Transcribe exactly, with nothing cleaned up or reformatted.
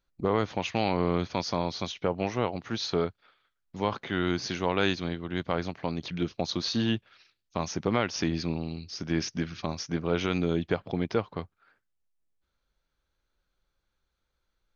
Bah ouais, franchement, euh, enfin, c'est un, c'est un super bon joueur. En plus, euh, voir que ces joueurs-là, ils ont évolué par exemple en équipe de France aussi. Enfin, c'est pas mal. C'est ils ont, c'est des, c'est des, enfin, c'est des vrais jeunes euh, hyper prometteurs quoi.